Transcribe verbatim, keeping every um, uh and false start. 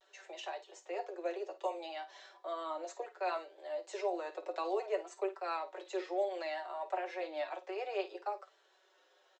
вмешательств. И это говорит о том, насколько тяжелая эта патология, насколько протяженные поражения артерии и как